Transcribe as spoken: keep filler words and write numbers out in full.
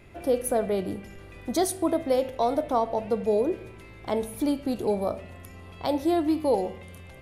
Cakes are ready. Just put a plate on the top of the bowl and flip it over. And here we go.